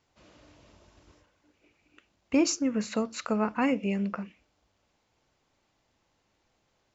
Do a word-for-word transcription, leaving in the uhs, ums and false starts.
песни высоцкого айвенго